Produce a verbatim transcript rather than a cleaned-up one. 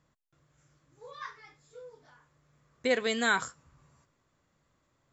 первый нах